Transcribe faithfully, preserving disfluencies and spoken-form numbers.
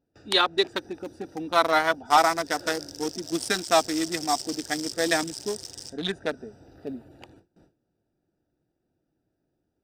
ये आप देख सकते हैं कब से फुंकार रहा है, बाहर आना चाहता है, बहुत ही गुस्से सांप है। ये भी हम आपको दिखाएंगे, पहले हम इसको रिलीज करते हैं। चलिए।